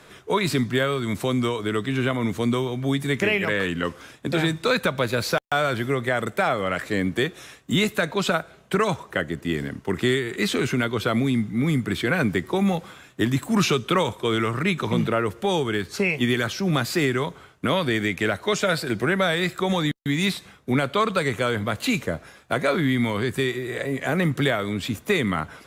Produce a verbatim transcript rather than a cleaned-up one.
Hoy es empleado de un fondo, de lo que ellos llaman un fondo buitre, que Greylock. es Greylock. Entonces, toda esta payasada yo creo que ha hartado a la gente y esta cosa trosca que tienen, porque eso es una cosa muy, muy impresionante, cómo el discurso trosco de los ricos contra los pobres sí. y de la suma cero, ¿no? De, de que las cosas, el problema es cómo dividís una torta que es cada vez más chica. Acá vivimos, este, han empleado un sistema